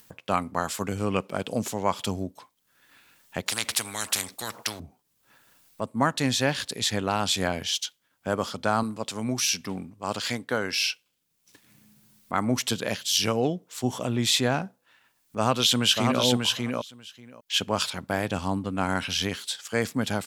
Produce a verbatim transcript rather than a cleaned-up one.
dankbaar voor de hulp uit onverwachte hoek. Hij knikte Martin kort toe. Wat Martin zegt is helaas juist. We hebben gedaan wat we moesten doen. We hadden geen keus. Maar moest het echt zo? Vroeg Alicia. We hadden ze misschien, hadden ook, ze, misschien ook. Ze bracht haar beide handen naar haar gezicht, wreef met haar